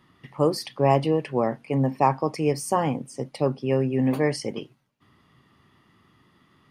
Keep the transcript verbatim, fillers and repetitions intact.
Postgraduate work in the Faculty of Science at Tokyo University.